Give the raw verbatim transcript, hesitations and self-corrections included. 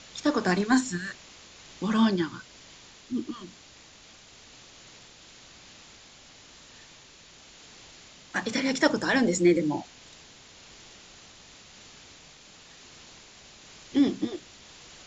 来たことあります？ボローニャは。うんうん。あ、イタリア来たことあるんですね、でも。うんうん。